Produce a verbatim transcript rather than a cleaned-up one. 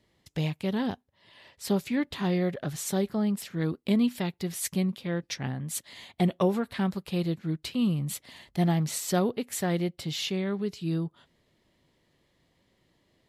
back it up. So if you're tired of cycling through ineffective skincare trends and overcomplicated routines, then I'm so excited to share with you